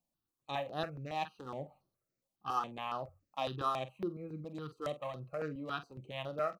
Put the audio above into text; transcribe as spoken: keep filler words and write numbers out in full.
I am national uh, now. I uh, shoot music videos throughout the entire U S and Canada.